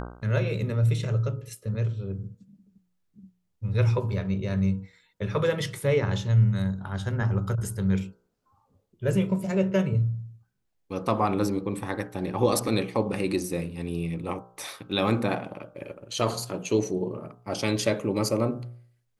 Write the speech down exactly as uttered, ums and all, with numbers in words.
من رأيي إن مفيش علاقات بتستمر من غير حب. يعني يعني الحب ده مش كفاية عشان عشان علاقات تستمر، لازم يكون في حاجات تانية. طبعا لازم يكون في حاجات تانية. هو أصلا الحب هيجي إزاي؟ يعني لو لو أنت شخص هتشوفه عشان شكله مثلا،